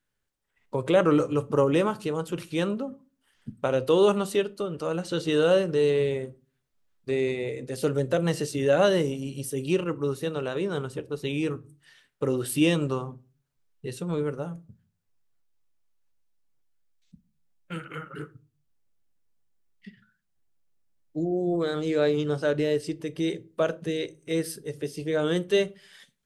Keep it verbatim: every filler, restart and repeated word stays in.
O claro, lo- los problemas que van surgiendo para todos, ¿no es cierto?, en todas las sociedades de, de, de solventar necesidades y, y seguir reproduciendo la vida, ¿no es cierto?, seguir produciendo. Eso es muy verdad. Uh, amigo, ahí no sabría decirte qué parte es específicamente.